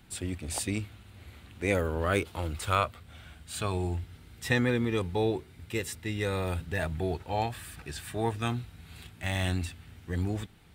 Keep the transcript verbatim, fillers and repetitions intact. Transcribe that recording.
So you can see they are right on top. So ten millimeter bolt gets the uh, that bolt off. It's four of them, and remove